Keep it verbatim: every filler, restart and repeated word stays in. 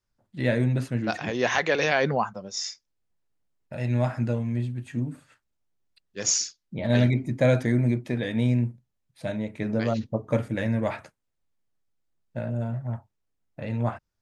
ليه عيون بس مش لا، بتشوف؟ هي حاجة ليها عين واحدة بس. عين واحدة ومش بتشوف؟ يس. يعني أنا ايوه. جبت التلات عيون وجبت العينين. ثانية كده بقى ايوه. نفكر في العين الواحدة. آه. عين واحدة.